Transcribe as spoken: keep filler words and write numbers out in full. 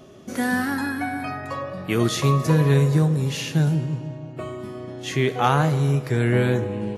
有情的人用一生去爱一个人。